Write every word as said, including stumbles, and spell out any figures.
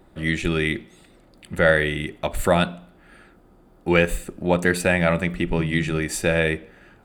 usually very upfront with what they're saying. I don't think people usually say,